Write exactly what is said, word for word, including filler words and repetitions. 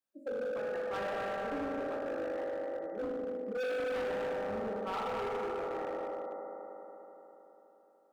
செய்யப்பட்ட பல